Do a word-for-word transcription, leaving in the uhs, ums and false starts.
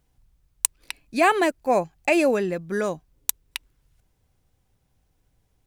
Yame kɔ eye wòle blɔ.